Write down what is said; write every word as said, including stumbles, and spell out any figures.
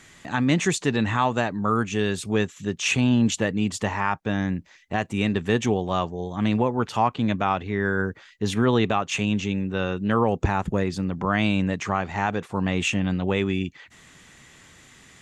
I'm interested in how that merges with the change that needs to happen at the individual level. I mean, what we're talking about here is really about changing the neural pathways in the brain that drive habit formation and the way we